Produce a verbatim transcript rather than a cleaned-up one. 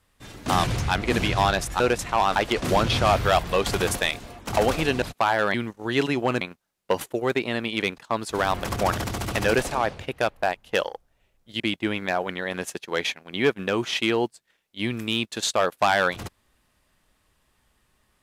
Um, I'm gonna be honest, notice how I get one shot throughout most of this thing. I want you to know firing. You really want to before the enemy even comes around the corner. And notice how I pick up that kill. You be doing that when you're in this situation. When you have no shields, you need to start firing.